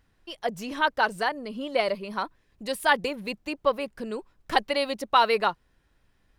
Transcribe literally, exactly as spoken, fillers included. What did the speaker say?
ਅਸੀਂ ਅਜਿਹਾ ਕਰਜ਼ਾ ਨਹੀਂ ਲੈ ਰਹੇ ਹਾਂ ਜੋ ਸਾਡੇ ਵਿੱਤੀ ਭਵਿੱਖ ਨੂੰ ਖ਼ਤਰੇ ਵਿੱਚ ਪਾਵੇਗਾ!